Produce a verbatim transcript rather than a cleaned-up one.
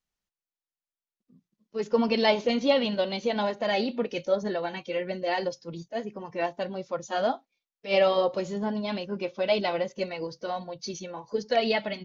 Pues como que la esencia de Indonesia no va a estar ahí porque todos se lo van a querer vender a los turistas y como que va a estar muy forzado. Pero pues esa niña me dijo que fuera y la verdad es que me gustó muchísimo. Justo ahí aprendí